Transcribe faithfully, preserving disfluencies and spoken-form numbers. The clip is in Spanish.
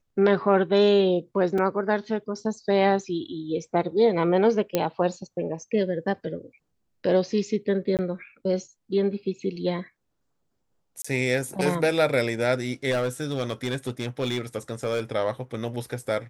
Mejor de, pues, no acordarse de cosas feas y, y estar bien, a menos de que a fuerzas tengas que, ¿verdad? Pero, pero sí, sí te entiendo. Es bien difícil ya. Sí, es, es Ah, ver la realidad y, y a veces, bueno, tienes tu tiempo libre, estás cansado del trabajo, pues no buscas estar